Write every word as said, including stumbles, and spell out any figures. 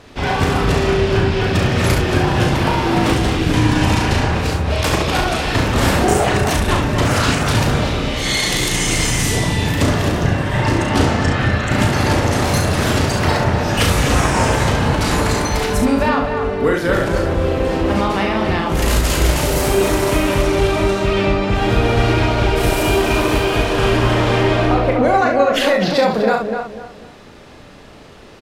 Where's Eric? I'm on my own now. Okay, we're like little kids jumping up.